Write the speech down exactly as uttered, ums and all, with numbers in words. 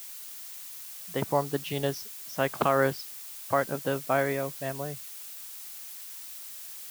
They form the genus "Cyclarus", part of the vireo family.